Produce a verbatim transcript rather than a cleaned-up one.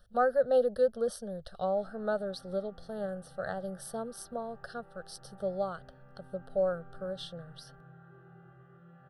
Margaret made a good listener to all her mother's little plans for adding some small comforts to the lot of the poor parishioners.